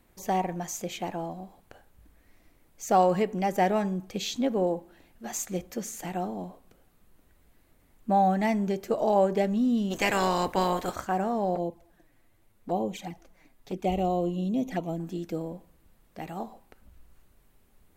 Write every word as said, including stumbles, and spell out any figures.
سرمست شراب. صاحب نظران تشنه و وصل تو سراب. مانند تو آدمی در آباد و خراب. باشد که در آینه توان دید و در آب.